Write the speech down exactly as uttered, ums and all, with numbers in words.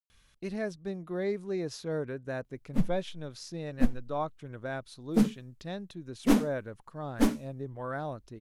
It has been gravely asserted that the confession of sin and the doctrine of absolution tend to the spread of crime and immorality.